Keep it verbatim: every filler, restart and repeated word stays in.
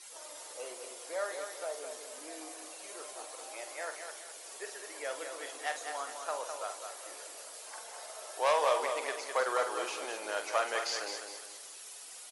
a very exciting new computer company and airship. This is the uh, LiquidVision X one telescope computer. Well, uh, we think it's quite a revolution in uh, trimix and